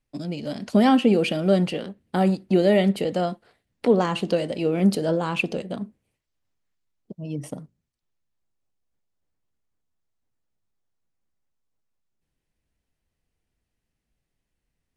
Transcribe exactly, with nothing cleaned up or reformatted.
的理论，同样是有神论者啊，有的人觉得不拉是对的，有人觉得拉是对的，有意思。